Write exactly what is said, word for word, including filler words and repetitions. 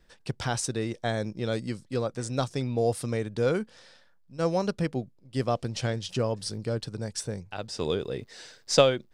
capacity and, you know, you've, you're like, there's nothing more for me to do. No wonder people give up and change jobs and go to the next thing. Absolutely. So